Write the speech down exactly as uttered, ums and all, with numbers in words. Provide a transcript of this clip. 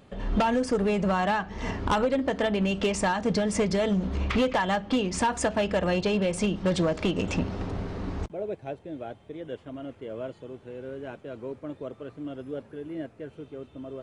बालू सुरवे द्वारा आवेदन पत्र देने के साथ जल्द से जल्द ये तालाब की साफ सफाई करवाई जाए वैसी रजूआत की गई थी। बराबर, खास कर बात करिए दशामानो तहेवार शुरू थई रह्यो छे, आपे अगाऊ पण कोर्पोरेशन में रजूआत करेली, अत्यार शुं कहेवुं तमारुं?